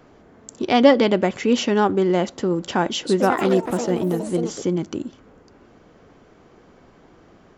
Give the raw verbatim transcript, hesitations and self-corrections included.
He added that the battery should not be left to charge without any person in the vicinity.